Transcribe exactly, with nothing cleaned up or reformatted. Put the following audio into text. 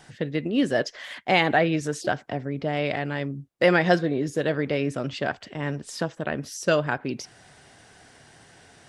if I didn't use it. And I use this stuff every day, and I'm, and my husband uses it every day. He's on shift, and it's stuff that I'm so happy to